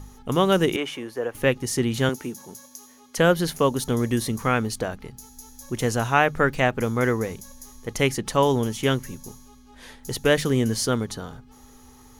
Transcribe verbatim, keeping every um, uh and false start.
Among other issues that affect the city's young people, Tubbs is focused on reducing crime in Stockton, which has a high per capita murder rate that takes a toll on its young people, especially in the summertime.